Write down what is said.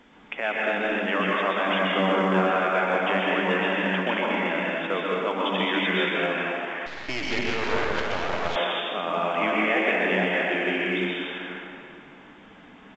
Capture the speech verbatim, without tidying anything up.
Captain in the Arkansas National Guard died back on January twenty ten, so almost two years ago. He had been to the